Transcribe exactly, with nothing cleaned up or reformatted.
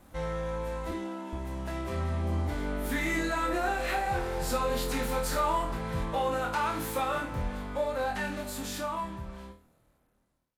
Wie lange her soll ich dir vertrauen, ohne Anfang oder Ende zu schauen?